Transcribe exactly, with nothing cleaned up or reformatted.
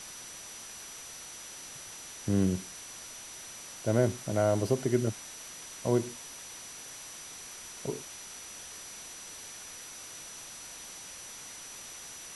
امم. تمام، انا انبسطت جدا. اول.